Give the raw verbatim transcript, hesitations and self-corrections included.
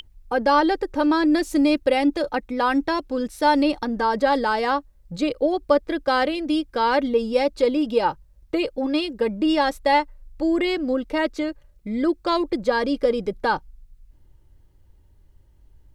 अदालत थमां नस्सने परैंत्त अटलांटा पुलसा ने अंदाजा लाया जे ओह् पत्रकारें दी कार लेइयै चली गेआ ते उ'नें गड्डी आस्तै पूरे मुल्खै च 'लुक आउट' जारी करी दित्ता।